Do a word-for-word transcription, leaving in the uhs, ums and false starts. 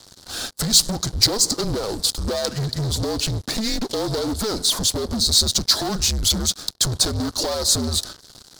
Facebook just announced that it is launching paid online events for small businesses to charge users to attend their classes,